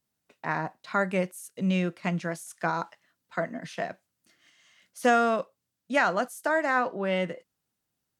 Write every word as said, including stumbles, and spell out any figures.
at Target's new Kendra Scott partnership. So yeah, let's start out with